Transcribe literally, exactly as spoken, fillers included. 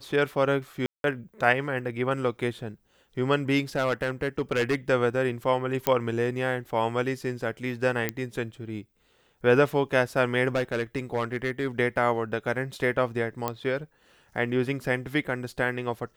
atmosphere for a future time and a given location. Human beings have attempted to predict the weather informally for millennia and formally since at least the nineteenth century. Weather forecasts are made by collecting quantitative data about the current state of the atmosphere and using scientific understanding of a